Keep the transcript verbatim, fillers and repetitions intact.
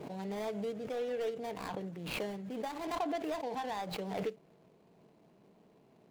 ko na nagdi-deteriorate na ang aking vision. Di dahil ako ba di ako karadyo,